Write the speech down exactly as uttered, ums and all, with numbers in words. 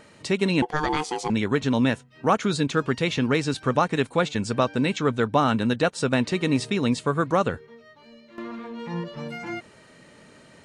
Tigony and the original myth, Ratru's interpretation raises provocative questions about the nature of their bond and the depths of Antigone's feelings for her brother.